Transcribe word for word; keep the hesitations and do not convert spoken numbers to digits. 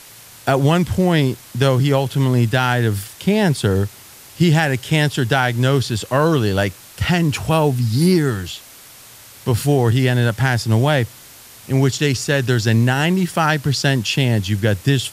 At one point, though he ultimately died of cancer, he had a cancer diagnosis early, like ten, twelve years before he ended up passing away, in which they said there's a ninety-five percent chance you've got this